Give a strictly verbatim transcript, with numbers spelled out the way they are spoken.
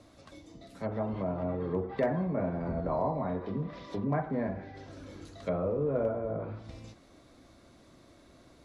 Tham rong mà ruột trắng mà đỏ ngoài cũng cũng mắc nha, cỡ uh,